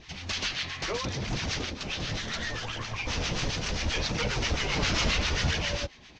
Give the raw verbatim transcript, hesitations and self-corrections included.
Good. This better.